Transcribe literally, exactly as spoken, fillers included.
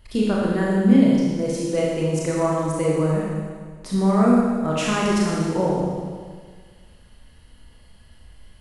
Keep up another minute unless you let things go on as they were. Tomorrow, I'll try to tell you all.